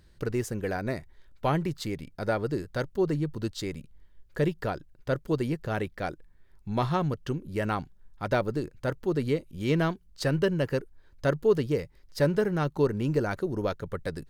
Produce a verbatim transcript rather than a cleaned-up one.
பிரதேசங்களான பாண்டிச்சேரி அதாவது தற்போதைய புதுச்சேரி, கரிக்கால் தற்போதைய காரைக்கால், மகா மற்றும் யனாம் அதாவது தற்போதைய ஏனாம் சந்தன்நகர் தற்போதைய சந்தர்நாகோர் நீங்கலாக உருவாக்கப்பட்டது.